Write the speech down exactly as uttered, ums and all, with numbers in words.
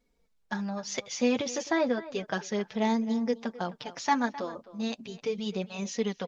あの、セ、セールスサイドっていうか、そういうプランニングとか、お客様とね、ビーツービー で面すると